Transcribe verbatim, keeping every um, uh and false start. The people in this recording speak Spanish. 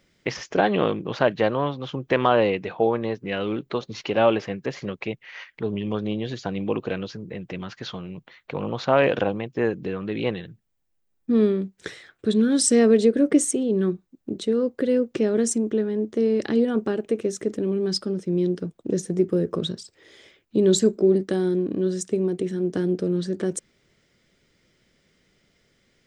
Es extraño, o sea, ya no, no es un tema de, de jóvenes, ni adultos, ni siquiera adolescentes, sino que los mismos niños están involucrándose en, en temas que son, que uno no sabe realmente de, de dónde vienen. Mm, Pues no lo sé, a ver, yo creo que sí y no. Yo creo que ahora simplemente hay una parte que es que tenemos más conocimiento de este tipo de cosas y no se ocultan, no se estigmatizan tanto, no se tachan